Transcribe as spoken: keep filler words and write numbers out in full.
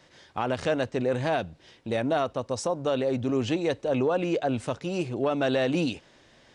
على خانة الإرهاب، لأنها تتصدى لأيديولوجية الولي الفقيه وملاليه.